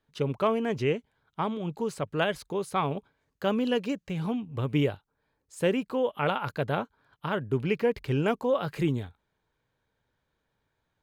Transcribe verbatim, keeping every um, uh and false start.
ᱪᱚᱢᱠᱟᱣ ᱮᱱᱟ ᱡᱮ ᱟᱢ ᱩᱱᱠᱩ ᱥᱟᱯᱞᱟᱭᱟᱨᱥ ᱠᱚ ᱥᱟᱶ ᱠᱟᱹᱢᱤ ᱞᱟᱹᱜᱤᱫ ᱛᱮᱦᱚᱸᱢ ᱵᱷᱟᱹᱵᱤᱭᱟ ᱥᱟᱹᱨᱤ ᱠᱚ ᱟᱲᱟᱜ ᱟᱠᱟᱫᱟ ᱟᱨ ᱰᱩᱯᱞᱤᱠᱮᱴ ᱠᱷᱤᱞᱚᱱᱟ ᱠᱚ ᱟᱹᱠᱷᱨᱤᱧᱟ ᱾